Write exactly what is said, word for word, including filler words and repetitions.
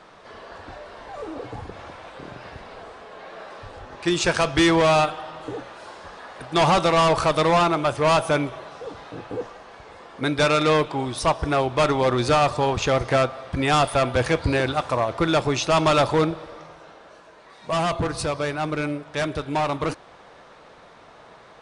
كيشة خبيوة اتنو هضرة وخضروانة مثواثا من درلوك وصفنا وبرور وزاخو وشركات بنياثا بخبنة الأقرى كل أخو إشلام الأخون باها برسا بين أمر قيمة دمار برخ